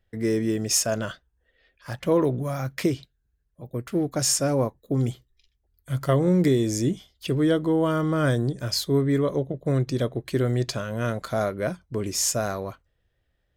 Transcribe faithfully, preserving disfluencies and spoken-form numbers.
g'ebyemisana ate olugwake okutuuka ssaawa kkumi. Akawungeezi kibuyaga ow'amaanyi asuubirwa okukuntira ku kilomita nga nkaaga buli ssaawa.